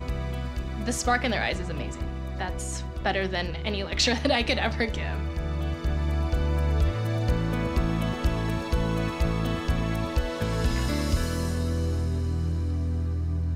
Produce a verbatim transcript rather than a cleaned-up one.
The spark in their eyes is amazing. That's better than any lecture that I could ever give.